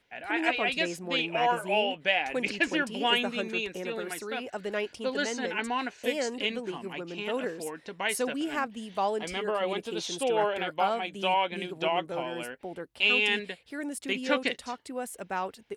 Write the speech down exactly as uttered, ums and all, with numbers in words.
And Coming I, up on I today's morning magazine, twenty twenty is the hundredth anniversary of the nineteenth but listen, Amendment I'm on a fixed and income. the League of I Women Voters. To buy so we have the volunteer I remember I went to the store and I bought my dog a new dog collar, Boulder County, and here in the studio to talk to us about the